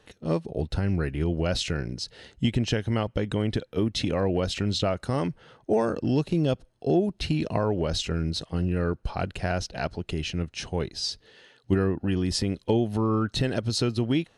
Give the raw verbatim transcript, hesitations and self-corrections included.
of old-time radio westerns. You can check them out by going to O T R westerns dot com or looking up O T R Westerns on your podcast application of choice. We're releasing over ten episodes a week,